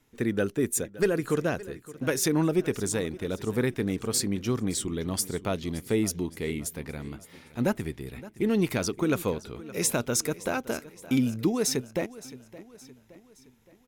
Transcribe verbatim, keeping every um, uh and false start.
d'altezza. Ve la ricordate? Beh, se non l'avete presente, la troverete nei prossimi giorni sulle nostre pagine Facebook e Instagram. Andate a vedere. In ogni caso, quella foto è stata scattata il due settembre.